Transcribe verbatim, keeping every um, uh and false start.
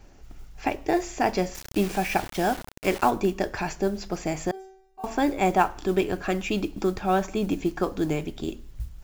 Factors such as infrastructure and outdated customs processes often add up to make A country notoriously difficult to navigate